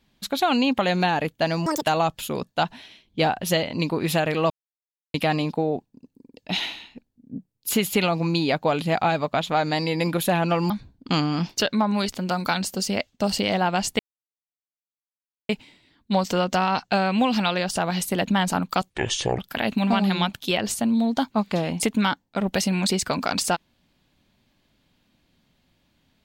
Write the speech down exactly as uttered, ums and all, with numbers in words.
Koska se on niin paljon määrittänyt muuta lapsuutta ja se niin kuin Ysärin loppu, mikä niin kuin, siis silloin kun Mia kuoli siihen aivokasvaimeen, niin, niin kuin sehän on... Mm. Se, mä muistan ton kanssa tosi, tosi elävästi. Mutta tota, mullahan oli jossain vaiheessa silleen, että mä en saanut katsoa sorkkareita. Mun vanhemmat kielsi sen multa. Okay. Sitten mä rupesin mun siskon kanssa